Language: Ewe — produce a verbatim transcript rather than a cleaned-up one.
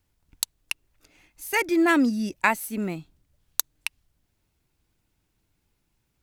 Se ɖi nam yi asime.